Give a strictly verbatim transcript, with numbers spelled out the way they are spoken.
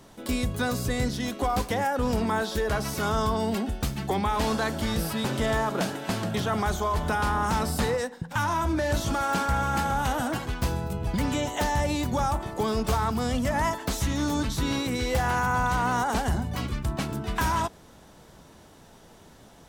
que transcende qualquer uma geração, como a onda que se quebra e jamais volta a ser a mesma. Ninguém é igual quando amanhece o dia.